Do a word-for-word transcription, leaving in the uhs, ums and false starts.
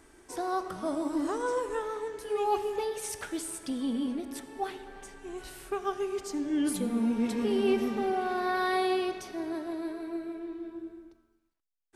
Around your face, Christine, it's white. It frightens me. Don't be frightened.